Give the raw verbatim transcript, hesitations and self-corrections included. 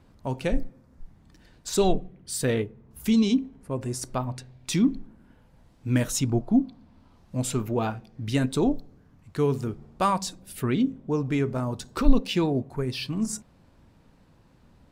Okay? So, c'est fini for this part two. Merci beaucoup. On se voit bientôt, because the part three will be about colloquial questions